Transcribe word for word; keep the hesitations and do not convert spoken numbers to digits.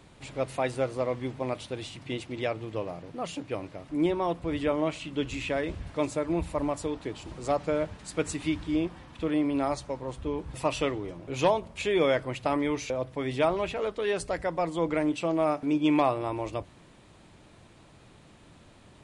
Na przykład Pfizer zarobił ponad czterdzieści pięć miliardów dolarów na szczepionkach. Nie ma odpowiedzialności do dzisiaj koncernów farmaceutycznych za te specyfiki, którymi nas po prostu faszerują. Rząd przyjął jakąś tam już odpowiedzialność, ale to jest taka bardzo ograniczona, minimalna, można powiedzieć.